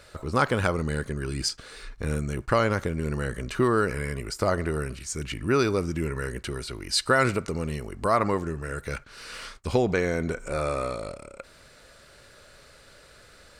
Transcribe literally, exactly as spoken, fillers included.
was not going to have an American release, and they were probably not going to do an American tour, and he was talking to her, and she said she'd really love to do an American tour, so we scrounged up the money, and we brought him over to America, the whole band, uh,